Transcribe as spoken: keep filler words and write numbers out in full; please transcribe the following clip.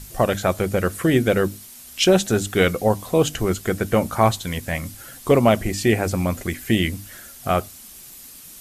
products out there that are free that are just as good or close to as good that don't cost anything. GoToMyPC has a monthly fee. Uh,